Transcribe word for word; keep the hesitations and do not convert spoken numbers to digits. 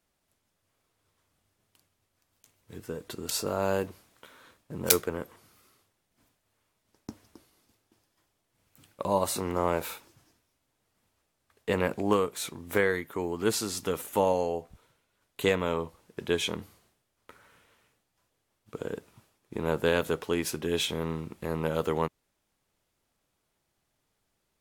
Move that to the side and open it. Awesome knife. And it looks very cool. This is the fall camo edition. But, you know, they have the police edition and the other one.